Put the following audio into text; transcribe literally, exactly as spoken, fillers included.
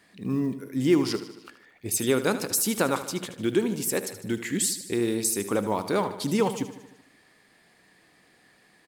liées au jeu. Et c'est Liaudint cite un article de deux mille dix-sept de Cus et ses collaborateurs qui dit en stup